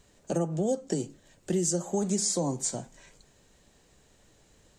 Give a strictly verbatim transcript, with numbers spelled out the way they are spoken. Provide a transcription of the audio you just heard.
работы при заходе солнца.